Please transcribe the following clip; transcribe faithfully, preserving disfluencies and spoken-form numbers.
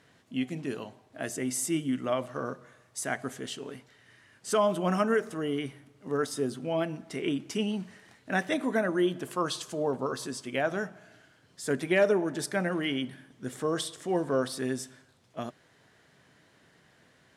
you can do as they see you love her sacrificially. Psalms one hundred three, verses one to eighteen. And I think we're going to read the first four verses together. So together we're just going to read the first four verses. Uh,